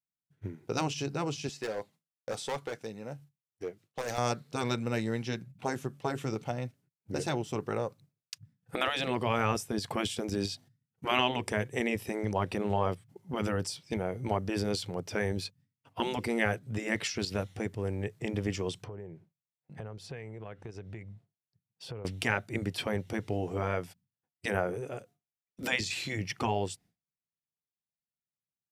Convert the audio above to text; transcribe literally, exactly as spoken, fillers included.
Hmm. But that was just, that was just our, our psyche back then, you know? Yeah. Play hard. Don't let them know you're injured. Play for play for the pain. That's yeah. how we're sort of bred up. And the reason, look, I ask these questions is when I look at anything like in life, whether it's, you know, my business, my teams, I'm looking at the extras that people and individuals put in. And I'm seeing like there's a big sort of gap in between people who have, you know, uh, these huge goals